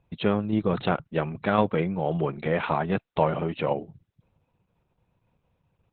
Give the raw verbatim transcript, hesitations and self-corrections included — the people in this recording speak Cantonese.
將呢個責任交俾我們嘅下一代去做。